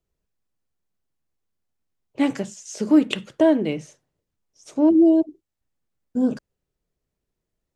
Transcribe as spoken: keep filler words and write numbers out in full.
なんかすごい極端です。そういう、なんか